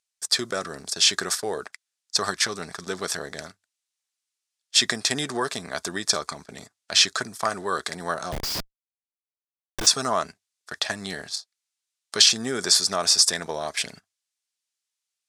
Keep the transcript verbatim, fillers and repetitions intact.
with two bedrooms that she could afford so her children could live with her again. She continued working at the retail company as she couldn't find work anywhere else. This went on for ten years, but she knew this was not a sustainable option.